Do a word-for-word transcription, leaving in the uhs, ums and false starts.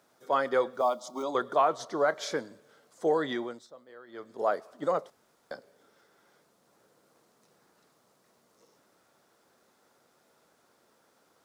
find out God's will or God's direction for you in some area of life. You don't have to do that.